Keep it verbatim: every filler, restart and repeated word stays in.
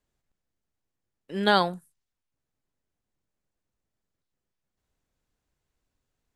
Não.